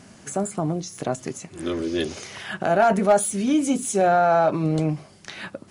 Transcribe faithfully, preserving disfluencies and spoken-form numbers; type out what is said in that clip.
Александр Соломонович, здравствуйте. Добрый день. Рады вас видеть.